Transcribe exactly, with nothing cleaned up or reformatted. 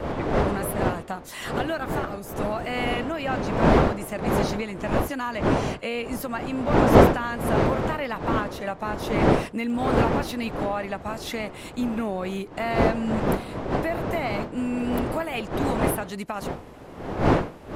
Buona serata. Allora Fausto, eh, noi oggi parliamo di servizio civile internazionale e insomma in buona sostanza portare la pace, la pace nel mondo, la pace nei cuori, la pace in noi. Ehm, per te mh, qual è il tuo messaggio di pace?